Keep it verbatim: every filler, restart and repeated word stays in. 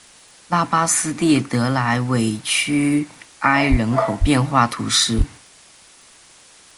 拉巴斯蒂德莱韦屈埃人口变化图示